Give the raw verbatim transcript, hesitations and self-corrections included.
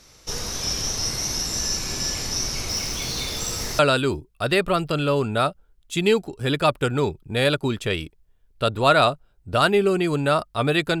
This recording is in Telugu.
దళాలు అదే ప్రాంతంలో ఉన్న చినూక్ హెలికాప్టర్ను నేలకూల్చాయి, తద్వారా దానిలోని ఉన్న అమెరికన్